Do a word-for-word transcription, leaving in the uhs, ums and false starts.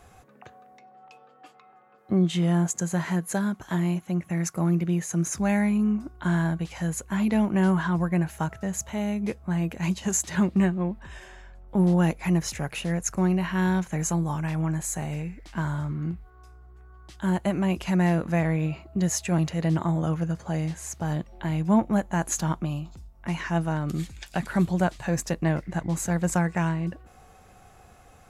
Just as a heads up, I think there's going to be some swearing, uh, because I don't know how we're gonna fuck this pig. Like, I just don't know what kind of structure it's going to have. There's a lot I want to say. Um, uh, it might come out very disjointed and all over the place, but I won't let that stop me. I have um, a crumpled up post-it note that will serve as our guide.